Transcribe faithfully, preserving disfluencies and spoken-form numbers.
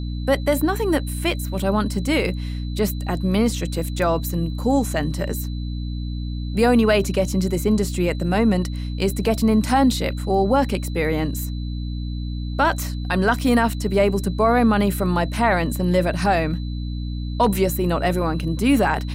But there's nothing that fits what I want to do, just administrative jobs and call centres. The only way to get into this industry at the moment is to get an internship or work experience. But I'm lucky enough to be able to borrow money from my parents and live at home. Obviously not everyone can do that,